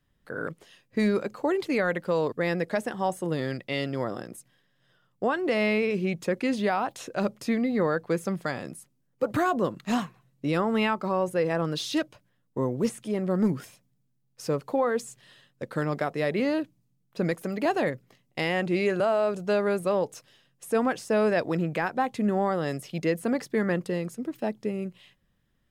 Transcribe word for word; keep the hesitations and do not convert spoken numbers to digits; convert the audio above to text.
who, according to the article, ran the Crescent Hall Saloon in New Orleans. One day, he took his yacht up to New York with some friends. But problem, the only alcohols they had on the ship were whiskey and vermouth. So, of course, the colonel got the idea to mix them together, and he loved the result. So much so that when he got back to New Orleans, he did some experimenting, some perfecting,